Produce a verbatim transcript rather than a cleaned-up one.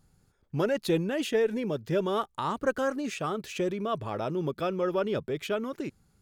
મને ચેન્નઈ શહેરની મધ્યમાં આ પ્રકારની શાંત શેરીમાં ભાડાનું મકાન મળવાની અપેક્ષા નહોતી.